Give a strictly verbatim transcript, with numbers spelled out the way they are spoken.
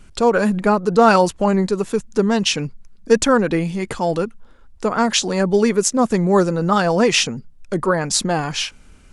Tota had got the dials pointing to the fifth dimension. Eternity, he called it. Though actually I believe it's nothing more than annihilation. A grand smash.